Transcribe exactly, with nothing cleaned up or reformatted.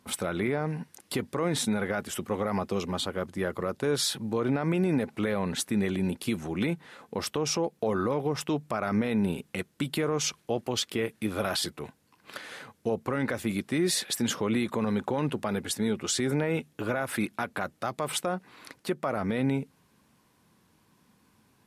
Αυστραλία και πρώην συνεργάτης του προγράμματός μας, αγαπητοί ακροατές, μπορεί να μην είναι πλέον στην Ελληνική Βουλή, ωστόσο ο λόγος του παραμένει επίκαιρος όπως και η δράση του. Ο πρώην καθηγητής στην Σχολή Οικονομικών του Πανεπιστημίου του Σίδνεϊ γράφει ακατάπαυστα και παραμένει